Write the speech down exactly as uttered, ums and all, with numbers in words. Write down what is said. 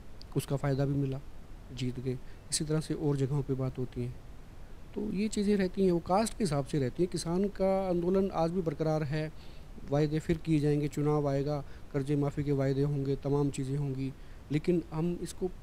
उसका फ़ायदा भी मिला, जीत गए। इसी तरह से और जगहों पे बात होती है। तो ये चीज़ें रहती हैं, वो कास्ट के हिसाब से रहती हैं। किसान का आंदोलन आज भी बरकरार है, वायदे फिर किए जाएंगे, चुनाव आएगा, कर्जे माफ़ी के वायदे होंगे, तमाम चीज़ें होंगी, लेकिन हम इसको